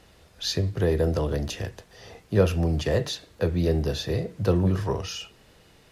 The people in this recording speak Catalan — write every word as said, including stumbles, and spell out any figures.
Sempre eren del ganxet, i els mongets havien de ser de l'ull ros.